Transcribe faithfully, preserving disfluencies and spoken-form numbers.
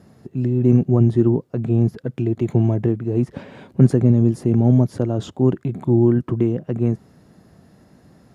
leading one zero against Atletico Madrid, guys. Once again I will say Mohamed Salah scored a goal today against